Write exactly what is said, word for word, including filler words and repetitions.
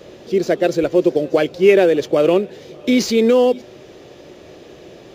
ir sacarse la foto con cualquiera del escuadrón, y si no,